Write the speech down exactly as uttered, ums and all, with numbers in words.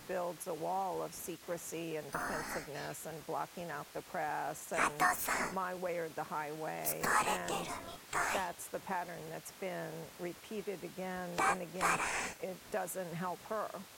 builds a wall of secrecy and defensiveness and blocking out the press and my way or the highway. And that's the pattern that's been repeated again and again. It doesn't help her.